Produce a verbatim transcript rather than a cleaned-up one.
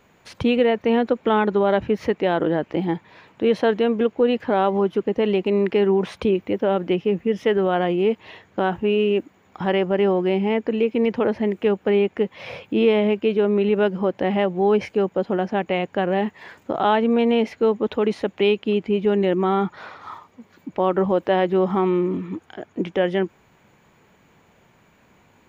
ठीक रहते हैं तो प्लांट दोबारा फिर से तैयार हो जाते हैं। तो ये सर्दियों में बिल्कुल ही ख़राब हो चुके थे, लेकिन इनके रूट्स ठीक थे। तो आप देखिए फिर से दोबारा ये काफ़ी हरे भरे हो गए हैं। तो लेकिन ये थोड़ा सा इनके ऊपर एक ये है कि जो मिलीबग होता है वो इसके ऊपर थोड़ा सा अटैक कर रहा है। तो आज मैंने इसके ऊपर थोड़ी स्प्रे की थी, जो निरमा पाउडर होता है, जो हम डिटर्जेंट